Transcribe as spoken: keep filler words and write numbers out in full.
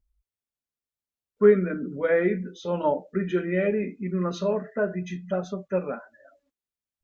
Quinn e Wade sono prigionieri in una sorta di città sotterranea.